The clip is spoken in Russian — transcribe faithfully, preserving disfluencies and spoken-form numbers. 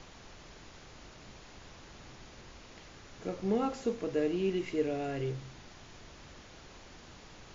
как максу подарили феррари